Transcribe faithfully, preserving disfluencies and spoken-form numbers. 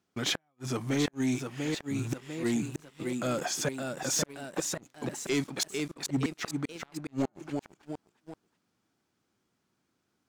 a child is a very, is a very, very, very, uh, say, uh, say, uh, say, if, if, if, if, if, if, if,